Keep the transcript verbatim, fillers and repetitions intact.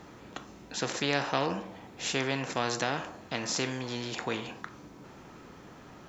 Sophia Hull Shirin Fozdar and SIM Yi Hui